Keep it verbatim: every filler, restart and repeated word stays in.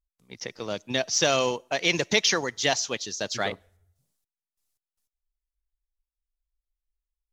Let me take a look. No, so uh, in the picture were just switches. That's right.